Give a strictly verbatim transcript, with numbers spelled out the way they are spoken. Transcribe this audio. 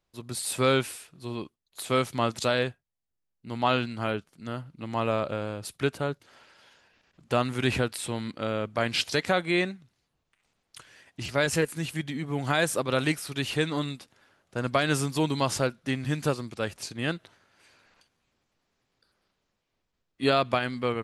so bis zwölf, so zwölf mal drei normalen halt, ne, normaler äh, Split halt. Dann würde ich halt zum äh, Beinstrecker gehen. Ich weiß jetzt nicht, wie die Übung heißt, aber da legst du dich hin und deine Beine sind so und du machst halt den hinteren Bereich trainieren. Ja, beim Burger